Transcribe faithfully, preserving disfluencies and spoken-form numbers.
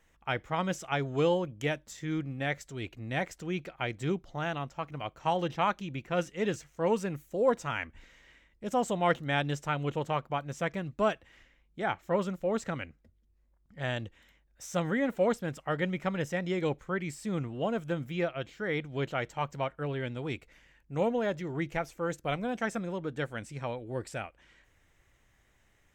I promise I will get to next week. Next week, I do plan on talking about college hockey because it is Frozen Four time. It's also March Madness time, which we'll talk about in a second. But yeah, Frozen Four is coming. And some reinforcements are going to be coming to San Diego pretty soon. One of them via a trade, which I talked about earlier in the week. Normally I do recaps first, but I'm going to try something a little bit different, see how it works out.